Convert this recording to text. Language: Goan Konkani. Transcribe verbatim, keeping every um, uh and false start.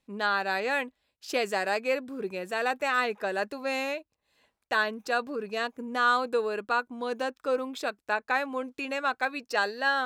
नारायण, शेजाऱ्यागेर भुरगें जालां तें आयकलां तुवें? तांच्या भुरग्याक नांव दवरपाक मदत करूंक शकता काय म्हूण तिणें म्हाका विचारलां.